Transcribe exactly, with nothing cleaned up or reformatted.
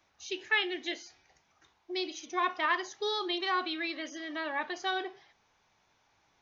she kind of just, maybe she dropped out of school. Maybe that'll be revisited in another episode.